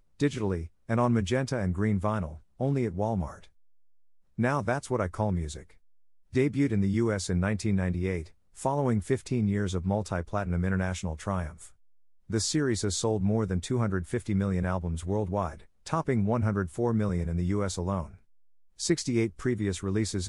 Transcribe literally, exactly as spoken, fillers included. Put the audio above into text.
digitally, and on magenta and green vinyl, only at Walmart. Now that's what I call music. Debuted in the U S in nineteen ninety-eight, following fifteen years of multi-platinum international triumph. The series has sold more than two hundred fifty million albums worldwide, topping one hundred four million in the U S alone. sixty-eight previous releases